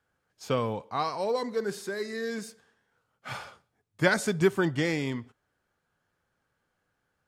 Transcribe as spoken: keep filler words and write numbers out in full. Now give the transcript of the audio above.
So I, all I'm going to say is that's a different game.